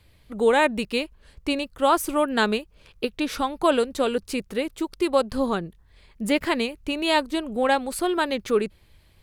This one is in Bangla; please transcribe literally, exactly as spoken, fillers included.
গোড়ার দিকে, তিনি ক্রসরোড নামে একটি সংকলন চলচ্চিত্রে চুক্তিবদ্ধ হন, যেখানে তিনি একজন গোঁড়া মুসলমানের চরিত্রে।